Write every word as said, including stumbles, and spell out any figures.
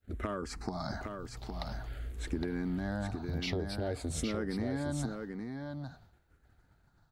the power supply. Power supply. Let's get it in there. Let's get it in Make sure there. It's nice and snug and in. Nice and snug and in.